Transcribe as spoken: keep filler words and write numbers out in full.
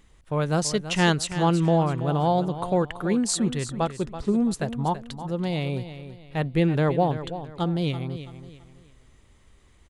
For thus it chanced one morn, when all the court, green-suited, but with plumes that mocked the May, had been their wont a Maying.